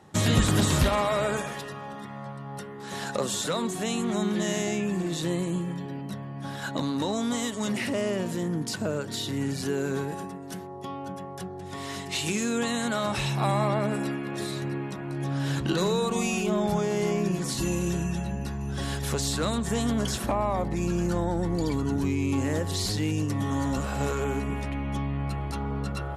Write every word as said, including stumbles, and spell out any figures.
This is the start of something amazing, a moment when heaven touches earth. Here in our hearts, Lord, we are waiting for something that's far beyond what we have seen or heard.